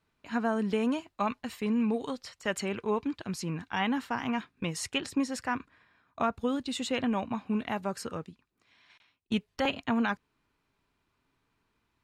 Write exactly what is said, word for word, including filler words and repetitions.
har været længe om at finde modet til at tale åbent om sine egne erfaringer med skilsmisseskam og at bryde de sociale normer, hun er vokset op i. I dag er hun aktiv